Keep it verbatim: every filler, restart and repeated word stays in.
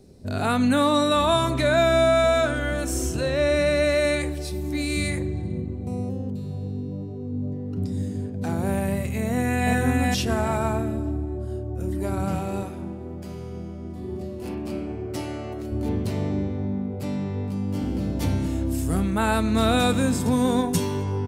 I'm no longer a slave to fear. I am a child of God. From my mother's womb